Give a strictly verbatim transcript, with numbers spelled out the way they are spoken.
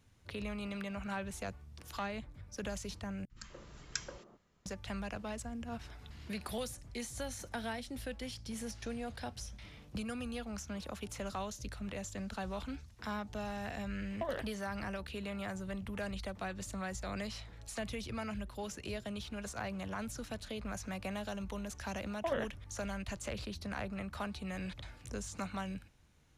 okay, Leonie, nimm dir noch ein halbes Jahr frei, sodass ich dann im September dabei sein darf. Wie groß ist das Erreichen für dich, dieses Junior Cups? Die Nominierung ist noch nicht offiziell raus, die kommt erst in drei Wochen. Aber ähm, die sagen alle, okay, Leonie, also wenn du da nicht dabei bist, dann weiß ich auch nicht. Es ist natürlich immer noch eine große Ehre, nicht nur das eigene Land zu vertreten, was man ja generell im Bundeskader immer tut, sondern tatsächlich den eigenen Kontinent. Das ist nochmal ein